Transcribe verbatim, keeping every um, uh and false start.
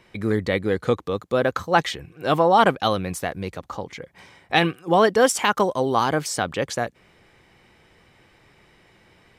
regular degular cookbook, but a collection of a lot of elements that make up culture. And while it does tackle a lot of subjects that